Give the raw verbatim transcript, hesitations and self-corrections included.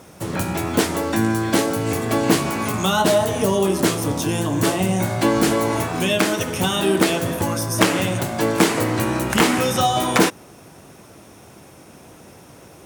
My daddy always was a gentleman. Never the kind who'd ever force his hand. He was always